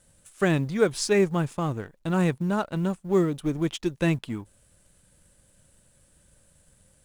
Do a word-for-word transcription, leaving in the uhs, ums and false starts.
Friend, you have saved my father, and I have not enough words with which to thank you.